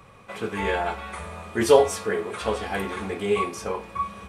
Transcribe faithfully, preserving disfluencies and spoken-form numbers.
to the uh, results screen, which tells you how you did in the game. So